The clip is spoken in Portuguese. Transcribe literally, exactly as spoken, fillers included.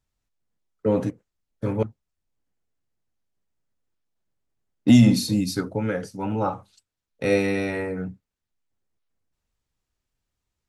Pronto. Então, vou... Isso, isso, eu começo. Vamos lá. É,